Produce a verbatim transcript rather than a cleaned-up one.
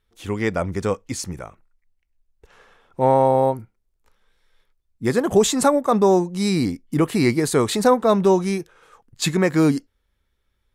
기록에 남겨져 있습니다. 어, 예전에 고 신상욱 감독이 이렇게 얘기했어요. 신상욱 감독이 지금의 그